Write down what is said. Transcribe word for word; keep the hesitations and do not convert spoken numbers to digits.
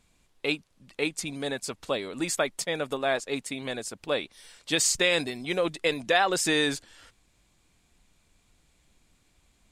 eight, eighteen minutes of play, or at least like ten of the last eighteen minutes of play, just standing. You know, and Dallas is